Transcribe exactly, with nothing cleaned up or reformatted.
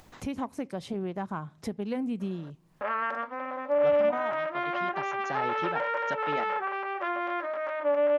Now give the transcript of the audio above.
ที่ท็อกซิกกับชีวิตอะค่ะถือเป็นเรื่องดีๆแล้วถ้าว่าตอนที่พี่ตัดสินใจที่แบบจะเปลี่ยน